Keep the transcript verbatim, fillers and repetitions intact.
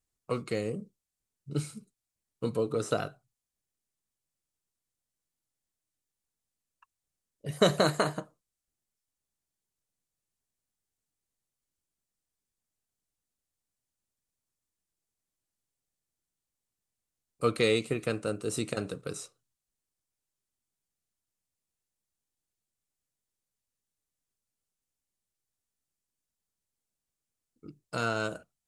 Ok, un poco sad. Ok, que el cantante sí cante, pues. Ah,